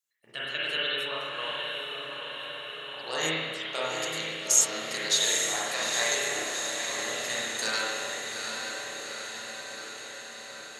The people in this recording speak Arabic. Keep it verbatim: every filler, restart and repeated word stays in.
أنت بتحب تعمل إيه في وقت فراغك؟ والله باحب أعمل حاجات كتير، بس ممكن أشارك معاك كام حاجة كده، ممكن أنت آآ